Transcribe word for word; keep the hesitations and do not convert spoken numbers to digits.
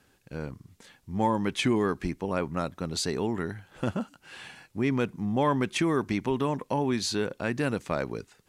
uh, more mature people, I'm not going to say older, we more mature people don't always uh, identify with.